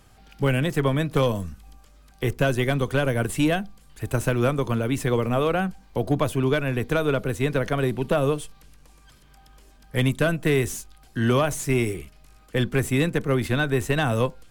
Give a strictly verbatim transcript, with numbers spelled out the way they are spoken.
Bueno, en este momento está llegando Clara García, se está saludando con la vicegobernadora, ocupa su lugar en el estrado de la presidenta de la Cámara de Diputados. En instantes lo hace el presidente provisional del Senado,